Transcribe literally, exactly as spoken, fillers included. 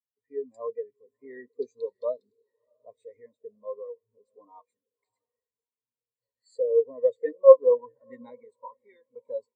here, and the alligator clip here. You push a little button, locks right here, and spin the motor over. That's one option. So whenever I spin the motor over, I did not get a spark here because